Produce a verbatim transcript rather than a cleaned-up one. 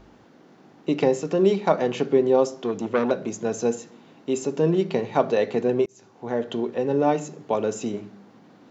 It can certainly help entrepreneurs to develop businesses. It certainly can help the academics who have to analyse policy.